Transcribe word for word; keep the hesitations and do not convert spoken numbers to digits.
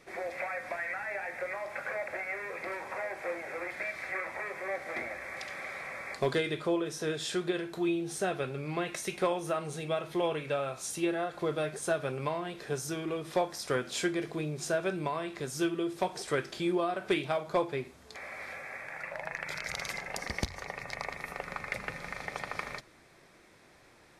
five by nine, I cannot copy you, your call please, repeat your call flow please. Okay, the call is uh, Sugar Queen seven, Mexico, Zanzibar, Florida, Sierra, Quebec seven, Mike, Zulu, Foxtrot, Sugar Queen seven, Mike, Zulu, Foxtrot, Q R P, how copy?